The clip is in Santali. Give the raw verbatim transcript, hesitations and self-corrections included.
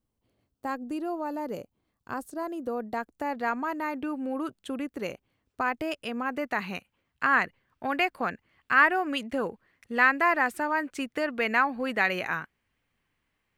ᱛᱚᱠᱫᱤᱨᱳᱣᱟᱞᱟ ᱨᱮ ᱟᱥᱨᱟᱱᱤ ᱫᱚ ᱰᱟᱠᱛᱟᱨ ᱨᱟᱢᱟ ᱱᱟᱭᱰᱩ ᱢᱩᱲᱩᱫ ᱪᱩᱨᱤᱛ ᱨᱮ ᱯᱟᱴᱷ ᱮ ᱮᱢᱟᱫᱮ ᱛᱟᱦᱮᱸ ᱟᱨ ᱚᱸᱰᱮ ᱠᱷᱚᱱ ᱟᱨ ᱦᱚᱸ ᱢᱤᱫ ᱫᱷᱟᱣ ᱞᱟᱸᱫᱟ ᱨᱟᱥᱟᱣᱟᱱ ᱪᱤᱛᱟᱹᱨ ᱵᱮᱱᱟᱣ ᱦᱩᱭ ᱫᱟᱲᱮᱭᱟᱜᱼᱟ ᱾